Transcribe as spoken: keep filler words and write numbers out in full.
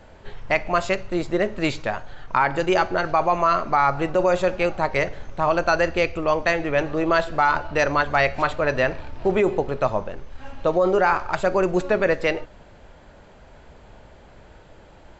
এক মাসে ত্রিশ দিনে ত্রিশটা। আর যদি আপনার বাবা মা বা বৃদ্ধ বয়সের কেউ থাকে তাহলে তাদেরকে একটু লং টাইম দিবেন, দুই মাস বা দেড় মাস বা এক মাস করে দেন, খুবই উপকৃত হবেন। তো বন্ধুরা, আশা করি বুঝতে পেরেছেন।